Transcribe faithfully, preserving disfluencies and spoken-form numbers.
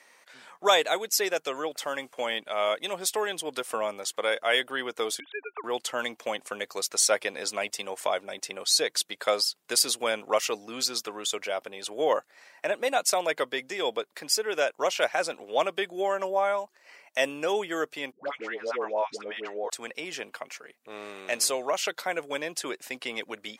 Right. I would say that the real turning point, uh, you know, historians will differ on this, but I, I agree with those who say that the real turning point for Nicholas the Second is nineteen oh five, nineteen oh six, because this is when Russia loses the Russo-Japanese War. And it may not sound like a big deal, but consider that Russia hasn't won a big war in a while, and no European country has ever lost a major war to an Asian country. Mm. And so Russia kind of went into it thinking it would be